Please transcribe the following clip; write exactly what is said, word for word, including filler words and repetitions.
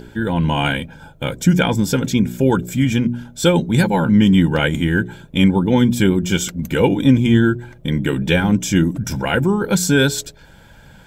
Here on my uh, two thousand seventeen Ford Fusion. So we have our menu right here, and we're going to just go in here and go down to driver assist.